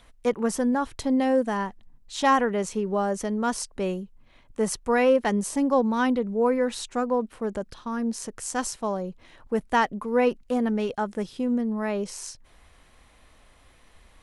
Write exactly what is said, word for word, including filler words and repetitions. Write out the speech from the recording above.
It was enough to know that, shattered as he was and must be, this brave and single-minded warrior struggled for the time successfully with that great enemy of the human race.